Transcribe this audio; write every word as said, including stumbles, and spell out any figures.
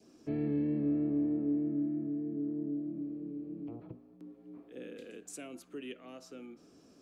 It sounds pretty awesome.